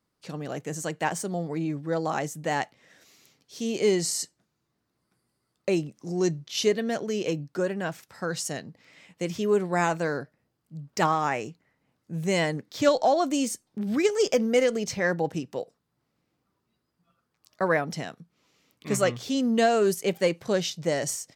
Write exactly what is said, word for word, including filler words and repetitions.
Kill Me Like This. It's like, that's the moment where you realize that he is a legitimately a good enough person that he would rather die than kill all of these really admittedly terrible people around him. Because mm-hmm. like he knows if they push this,